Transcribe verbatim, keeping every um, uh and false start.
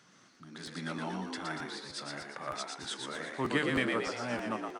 It has been a long time since I have passed this way. Forgive me, but I have not